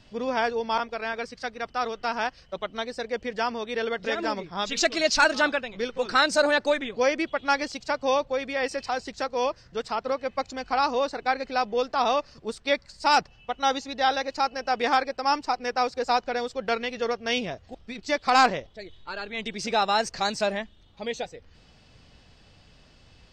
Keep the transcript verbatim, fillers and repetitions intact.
गुरु है वो मांग कर रहे हैं, अगर शिक्षक गिरफ्तार होता है तो पटना की सड़कें फिर जाम होगी, रेलवे ट्रैक जाम होगी। हाँ, शिक्षक के लिए छात्र जाम कर देंगे। बिल्कुल, खान सर हो या कोई भी हो, कोई भी पटना के शिक्षक हो, कोई भी ऐसे शिक्षक हो जो छात्रों के पक्ष में खड़ा हो, सरकार के खिलाफ बोलता हो, उसके साथ पटना विश्वविद्यालय के छात्र नेता, बिहार के तमाम छात्र नेता उसके साथ खड़े हैं, उसको डरने की जरूरत नहीं है, पीछे खड़ा है। आरआरबी एनटीपीसी का आवाज खान सर है हमेशा से।